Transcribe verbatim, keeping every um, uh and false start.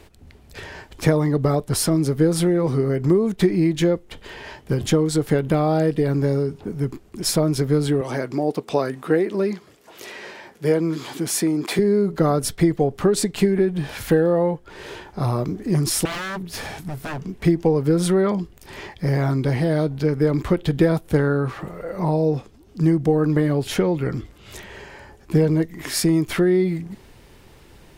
telling about the sons of Israel who had moved to Egypt, that Joseph had died, and the, the sons of Israel had multiplied greatly. Then the scene two, God's people persecuted, Pharaoh um, enslaved the people of Israel and had them put to death their all newborn male children. Then scene three,